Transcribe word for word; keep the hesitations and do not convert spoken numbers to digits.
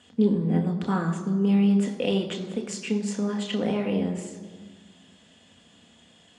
Newton and Laplace knew myriads of age and thick-strewn celestial areas.